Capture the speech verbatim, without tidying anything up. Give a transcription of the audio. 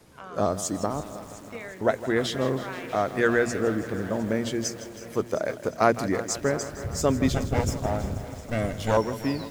uh, C B O P, recreational uh, areas where we put the long benches for the, the add to the express. Some beach posts on uh, geography,